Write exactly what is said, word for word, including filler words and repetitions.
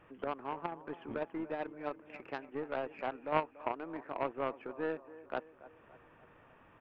زندان‌ها هم به صورتی در میاد شکنجه و شلاق، خانمی که آزاد شده